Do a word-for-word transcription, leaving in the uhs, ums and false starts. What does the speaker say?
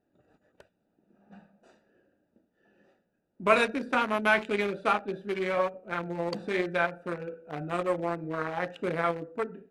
But at this time, I'm actually going to stop this video, and we'll save that for another one where I actually have a put